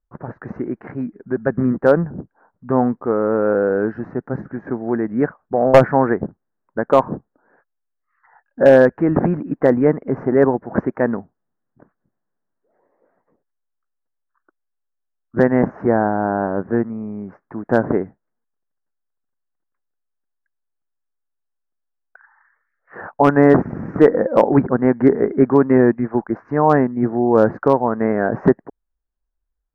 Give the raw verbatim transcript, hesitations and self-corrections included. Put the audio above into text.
parce que c'est écrit de badminton. Donc, euh, je sais pas ce que ça voulait dire. Bon, on va changer. D'accord? Euh, quelle ville italienne est célèbre pour ses canaux? Venezia, Venise, tout à fait. On est, c'est- oh oui, on est ég- égaux niveau question et niveau euh, score, on est euh, sept